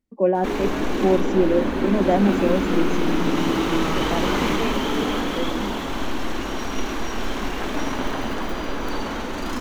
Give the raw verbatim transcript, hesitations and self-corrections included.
chocolate por si el otro nos da demasiado dulce. ¿Te parece que